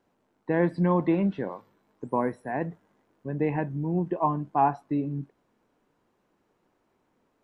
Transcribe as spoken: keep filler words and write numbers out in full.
"There's no danger," the boy said, when they had moved on past the